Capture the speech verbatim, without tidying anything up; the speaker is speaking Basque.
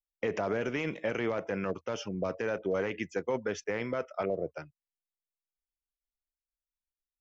Eta berdin, herri baten nortasun bateratua eraikitzeko beste hainbat alorretan.